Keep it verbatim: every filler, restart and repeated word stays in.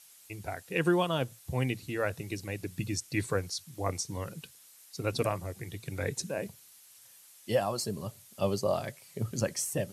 impact. Everyone I've pointed here, I think, has made the biggest difference once learned. So that's what I'm hoping to convey today. Yeah, I was similar. I was like, it was like seven